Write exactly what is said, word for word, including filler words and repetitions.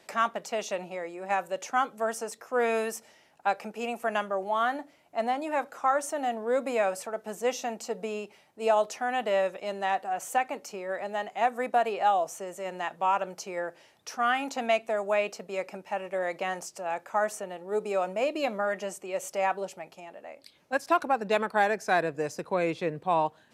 competition here. You have the Trump versus Cruz uh, competing for number one, and then you have Carson and Rubio sort of positioned to be the alternative in that uh, second tier, and then everybody else is in that bottom tier trying to make their way to be a competitor against uh, Carson and Rubio and maybe emerge as the establishment candidate. Let's talk about the Democratic side of this equation, Paul.